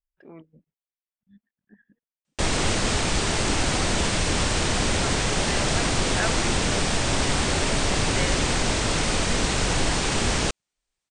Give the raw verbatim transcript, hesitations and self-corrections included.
تقولي. أول